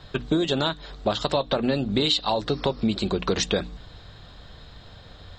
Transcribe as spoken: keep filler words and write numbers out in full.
өтпөө жана башка талаптар менен беш алты топ митинг өткөрүштү.